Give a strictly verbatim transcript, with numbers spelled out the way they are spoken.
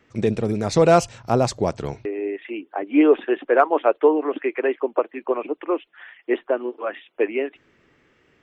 dentro de unas horas a las cuatro. Eh, sí, allí os esperamos a todos los que queráis compartir con nosotros esta nueva experiencia.